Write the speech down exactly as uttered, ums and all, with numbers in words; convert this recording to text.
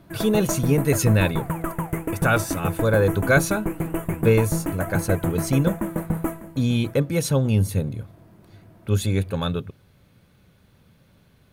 Imagina el siguiente escenario. Estás afuera de tu casa, ves la casa de tu vecino y empieza un incendio. Tú sigues tomando tu